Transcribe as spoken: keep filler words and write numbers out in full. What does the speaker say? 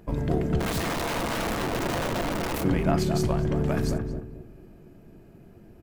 For me, that's just like the best.